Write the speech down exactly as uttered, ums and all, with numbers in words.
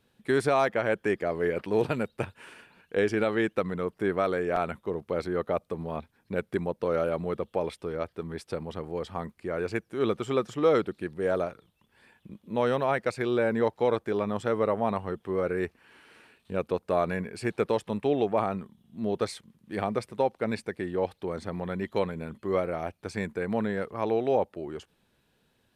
Kyllä se aika heti kävi, että luulen, että ei siinä viittä minuuttia väliin jäänyt, kun rupesin jo katsomaan nettimotoja ja muita palstoja, että mistä semmoisen voisi hankkia. Ja sitten yllätys, yllätys löytyikin vielä. Noi on aika silleen jo kortilla, ne on sen verran vanhoja pyöriä. Ja tota, niin sitten tuosta on tullut vähän muutas ihan tästä Top Ganistakin johtuen semmoinen ikoninen pyörä, että siitä ei moni halua luopua, jos